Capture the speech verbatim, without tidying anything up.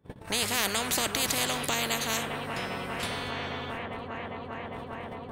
นี่ค่ะนมสดที่เทลงไปนะคะ